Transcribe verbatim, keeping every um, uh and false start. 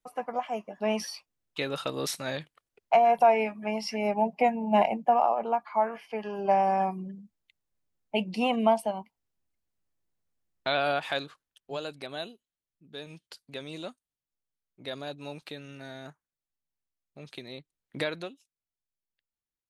خلصت كل حاجة، ماشي. كده خلصنا ايه. آه طيب ماشي، ممكن انت بقى اقول لك حرف ال آم، الجيم مثلا. آه حلو. ولد جمال، بنت جميلة، جماد ممكن آه ممكن ايه، جردل.